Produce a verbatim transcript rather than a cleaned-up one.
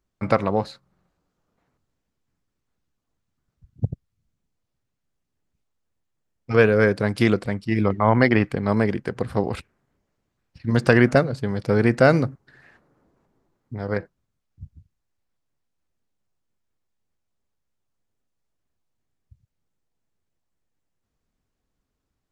levantar la voz. A ver, a ver, tranquilo, tranquilo. No me grite, no me grite, por favor. Si me está gritando, si me está gritando. A ver,